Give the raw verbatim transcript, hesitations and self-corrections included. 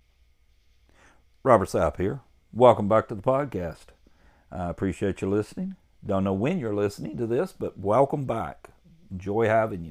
Robert Sapp here. Welcome back to the podcast. I appreciate you listening. Don't know when you're listening to this, but welcome back. Enjoy having you.